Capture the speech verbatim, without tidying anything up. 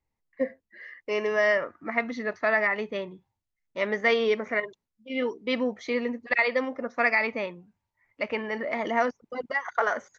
يعني ما ما احبش ان اتفرج عليه تاني. يعني مش زي مثلا بيبي بيبي وبشير اللي انت بتقول عليه ده، ممكن اتفرج عليه تاني. لكن ال- الهوى سلطان ده خلاص.